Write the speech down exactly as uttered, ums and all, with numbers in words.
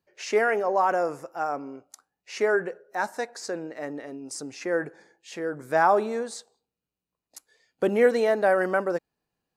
sharing a lot of um, shared ethics and, and, and some shared, shared values. But near the end, I remember the